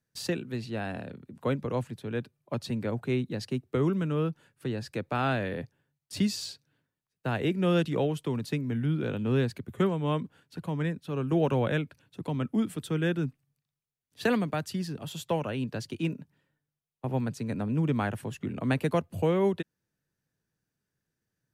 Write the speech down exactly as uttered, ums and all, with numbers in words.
selv hvis jeg går ind på et offentligt toilet og tænker, okay, jeg skal ikke bøvle med noget, for jeg skal bare øh, tisse. Der er ikke noget af de overstående ting med lyd, eller noget, jeg skal bekymre mig om. Så kommer man ind, så er der lort overalt. Så går man ud fra toilettet, selvom man bare tisser, og så står der en, der skal ind, og hvor man tænker, nu er det mig, der får skylden. Og man kan godt prøve det.